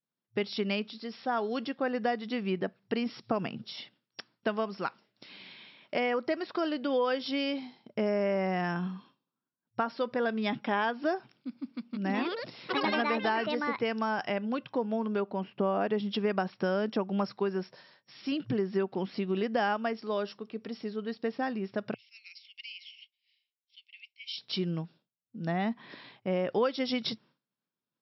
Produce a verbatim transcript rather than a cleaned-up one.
pertinente de saúde e qualidade de vida, principalmente. Então, vamos lá. É, o tema escolhido hoje é, passou pela minha casa, né? Mas, na verdade, esse tema é muito comum no meu consultório, a gente vê bastante, algumas coisas simples eu consigo lidar, mas lógico que preciso do especialista para falar sobre isso, sobre o intestino, né? É, hoje a gente